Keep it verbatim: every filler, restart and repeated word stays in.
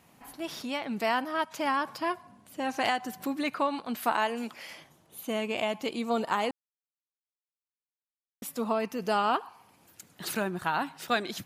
Herzlich hier im Bernhard-Theater, sehr verehrtes Publikum und vor allem sehr geehrte Yvonne Eisler. Bist du heute da? Ich freue mich auch. Ich freue mich. Ich